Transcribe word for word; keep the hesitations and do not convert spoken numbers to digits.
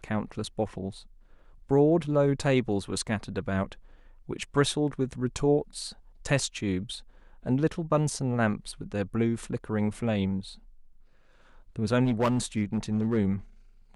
countless bottles. Broad, low tables were scattered about, which bristled with retorts, test tubes, and little Bunsen lamps with their blue flickering flames. There was only one student in the room.